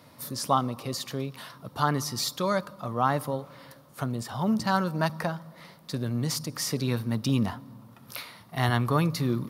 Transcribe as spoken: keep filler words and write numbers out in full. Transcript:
of Islamic history, upon his historic arrival from his hometown of Mecca to the mystic city of Medina. And I'm going to